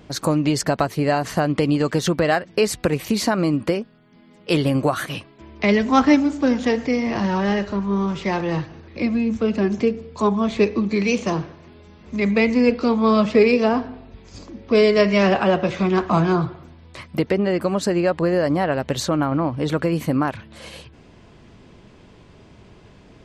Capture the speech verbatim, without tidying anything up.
con discapacidad han tenido que superar es precisamente el lenguaje. El lenguaje es muy importante a la hora de cómo se habla. Es muy importante cómo se utiliza. Depende de cómo se diga, puede dañar a la persona o no. Depende de cómo se diga, puede dañar a la persona o no. Es lo que dice Mar.